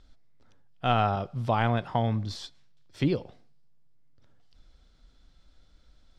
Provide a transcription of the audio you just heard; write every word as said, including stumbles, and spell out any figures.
uh, violent homes feel.